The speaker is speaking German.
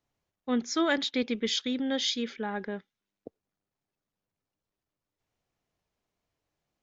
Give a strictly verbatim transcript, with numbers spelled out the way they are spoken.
Und so entsteht die beschriebene Schieflage.